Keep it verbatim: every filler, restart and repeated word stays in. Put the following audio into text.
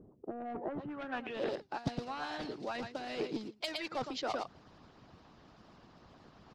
Um, S G one hundred. I want Wi-Fi in every coffee shop.